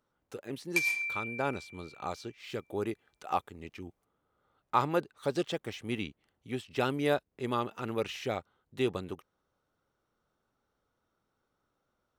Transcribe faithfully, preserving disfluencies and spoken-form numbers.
تہٕ أمۍ سٕنٛدِس خانٛدانَس منٛز آسہٕ شےٚ کورِ تہٕ اکھ نیٚچوٗ۔ احمد کھٔزر چھےٚ کشمیری یُس جامعہ امام انور شاہ دیوبندُک